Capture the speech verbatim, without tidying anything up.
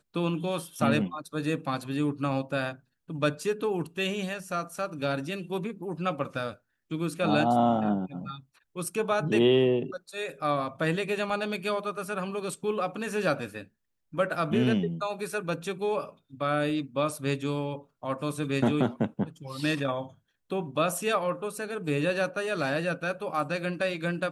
तो उनको साढ़े हम्म। पाँच बजे पाँच बजे उठना होता है। तो बच्चे तो उठते ही हैं, साथ साथ गार्जियन को भी उठना पड़ता है, क्योंकि उसका लंच तैयार हाँ, करना। उसके बाद देखो ये। बच्चे, आ, पहले के जमाने में क्या होता था सर, हम लोग स्कूल अपने से जाते थे। बट अभी का हम्म। देखता हूँ कि सर बच्चे को बाई बस भेजो, ऑटो से भेजो, या छोड़ने जाओ। तो बस या ऑटो से अगर भेजा जाता है या लाया जाता है तो आधा घंटा एक घंटा